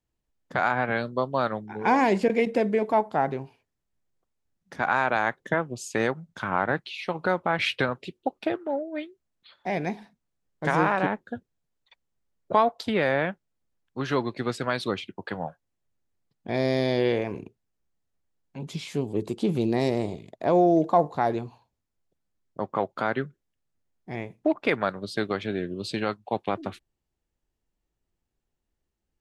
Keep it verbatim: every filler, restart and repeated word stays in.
Caramba, mano. mu- Ah, joguei também o Calcário. Caraca, você é um cara que joga bastante Pokémon, hein? É, né? Fazer o quê? Caraca. Qual que é o jogo que você mais gosta de Pokémon? É... Deixa eu ver, tem que ver, né? É o Calcário. É o Calcário? É. Por que, mano, você gosta dele? Você joga em qual plataforma?